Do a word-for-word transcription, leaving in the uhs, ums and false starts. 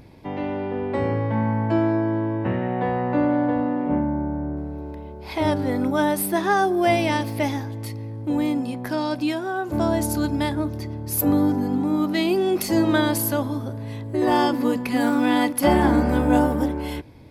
Heaven was the way I felt when you called, your voice would melt, smooth and moving to my soul. Love would come right down the road.